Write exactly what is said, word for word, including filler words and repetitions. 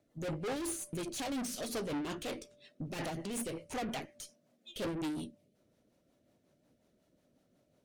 the bulls, the challenge is also the market, but at least the product can be